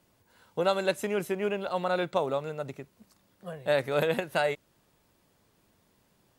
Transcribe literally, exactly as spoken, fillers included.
U nagħmellek sinjur sinjur nilqgħu ma' lil Pawla għamlilna dik. Hekk, tajjeb.